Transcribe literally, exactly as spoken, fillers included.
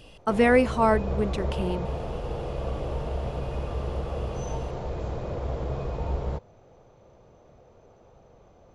A very hard winter came.